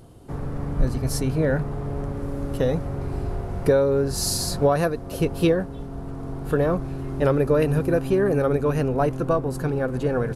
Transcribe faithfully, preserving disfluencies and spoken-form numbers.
as you can see here. Okay, goes, well I have it hit here for now, and I'm going to go ahead and hook it up here, and then I'm going to go ahead and light the bubbles coming out of the generator.